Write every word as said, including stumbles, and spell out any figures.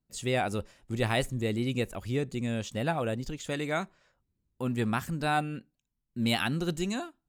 schwer. Also würde ja heißen, wir erledigen jetzt auch hier Dinge schneller oder niedrigschwelliger und wir machen dann mehr andere Dinge